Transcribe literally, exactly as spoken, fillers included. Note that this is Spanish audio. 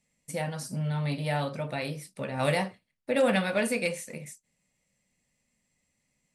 Ya no, no me iría a otro país por ahora. Pero bueno, me parece que es, es